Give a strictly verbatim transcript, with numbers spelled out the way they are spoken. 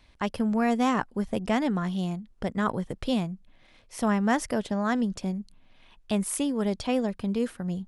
I can wear that with a gun in my hand, but not with a pen, so I must go to Lymington and see what a tailor can do for me.